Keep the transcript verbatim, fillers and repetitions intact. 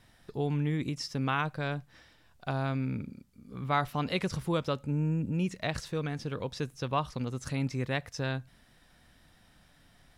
Om nu iets te maken um, waarvan ik het gevoel heb dat n- niet echt veel mensen erop zitten te wachten, omdat het geen directe